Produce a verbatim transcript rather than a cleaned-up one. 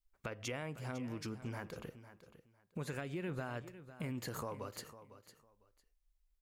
و جنگ هم وجود نداره. متغیر بعد انتخاباته.